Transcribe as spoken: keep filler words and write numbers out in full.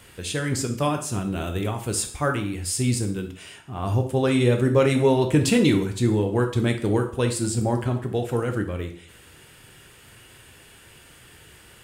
Sharing some thoughts on uh, the office party season, and uh, hopefully everybody will continue to uh, work to make the workplaces more comfortable for everybody.